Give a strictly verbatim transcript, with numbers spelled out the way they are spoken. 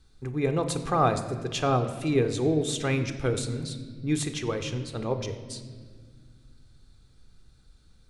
and we are not surprised that the child fears all strange persons, new situations and objects.